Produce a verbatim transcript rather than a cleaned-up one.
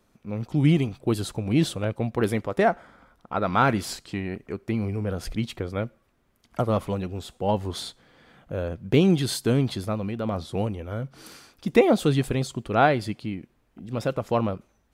não incluírem coisas como isso, né? Como, por exemplo, até a, a Damares, que eu tenho inúmeras críticas, né? Ela estava falando de alguns povos uh, bem distantes, lá no meio da Amazônia, né? Que têm as suas diferenças culturais e que, de uma certa forma,